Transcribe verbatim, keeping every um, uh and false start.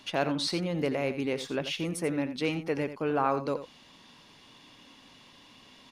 lasciare un segno indelebile sulla scienza emergente del collaudo